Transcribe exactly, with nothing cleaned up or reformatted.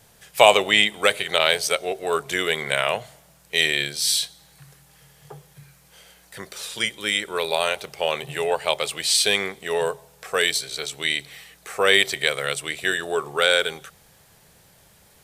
Father, we recognize that what we're doing now is completely reliant upon your help as we sing your praises, as we pray together, as we hear your word read and